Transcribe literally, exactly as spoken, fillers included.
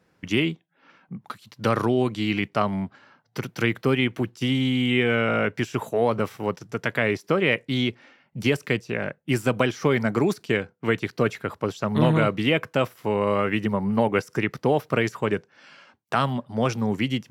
людей, какие-то дороги или там тр- траектории пути э, пешеходов, вот это такая история. И, дескать, из-за большой нагрузки в этих точках, потому что там угу. много объектов, э, видимо, много скриптов происходит, там можно увидеть